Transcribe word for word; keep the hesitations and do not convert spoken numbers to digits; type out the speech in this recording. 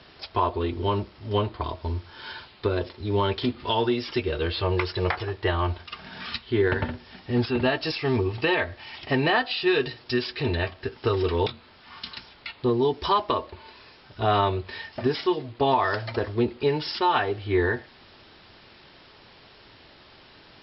It's probably one one problem, but you want to keep all these together, so I'm just going to put it down here. And so that just removed there. And that should disconnect the little the little pop-up. Um, this little bar that went inside here